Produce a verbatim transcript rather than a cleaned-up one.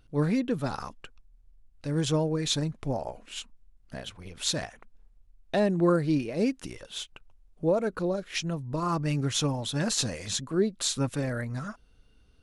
Were he devout, there is always Saint Paul's, as we have said. And were he atheist, what a collection of Bob Ingersoll's essays greets the faring eye.